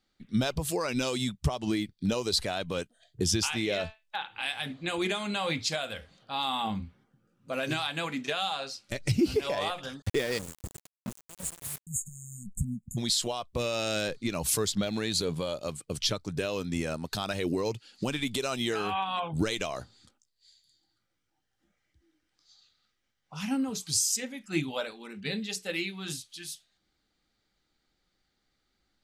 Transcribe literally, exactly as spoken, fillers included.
met before? I know you probably know this guy, but is this the? I, yeah, uh, I, I, no, we don't know each other. Um, but I know I know what he does. I know yeah, of him. Yeah, yeah. When we swap, uh, you know, first memories of uh, of of Chuck Liddell in the uh, McConaughey world. When did he get on your oh, radar? I don't know specifically what it would have been. Just that he was just